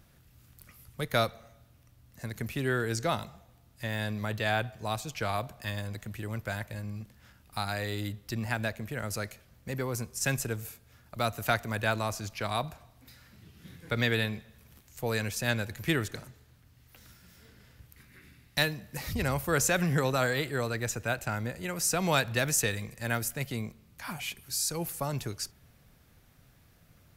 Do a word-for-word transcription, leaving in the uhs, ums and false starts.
Wake up, and the computer is gone. And my dad lost his job, and the computer went back, and I didn't have that computer. I was like, maybe I wasn't sensitive about the fact that my dad lost his job, but maybe I didn't fully understand that the computer was gone. And, you know, for a seven-year-old or eight-year-old, I guess at that time, it, you know, it was somewhat devastating. And I was thinking, gosh, it was so fun to explore.